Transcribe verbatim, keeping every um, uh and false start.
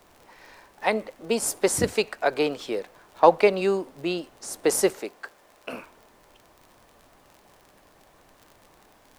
And be specific again here. How can you be specific?